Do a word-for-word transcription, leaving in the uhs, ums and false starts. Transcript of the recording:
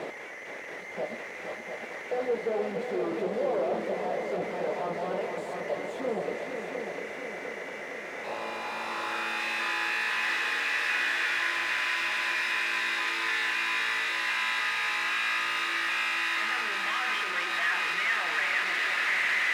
Then we'll go into Kimura to have some kind of harmonics and tuning.